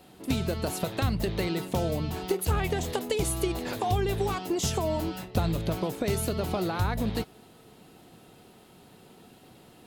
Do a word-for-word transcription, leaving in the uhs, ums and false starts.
Wieder das verdammte Telefon, die Zahl der Statistik, alle warten schon. Dann noch der Professor, der Verlag und die